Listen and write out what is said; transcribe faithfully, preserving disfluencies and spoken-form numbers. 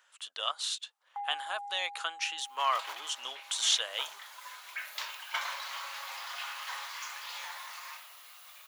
to dust, and have their country's marbles naught to say?